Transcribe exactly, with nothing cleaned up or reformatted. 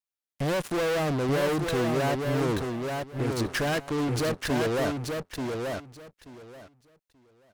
Halfway on the road to Rat New, as the track leads up to your left.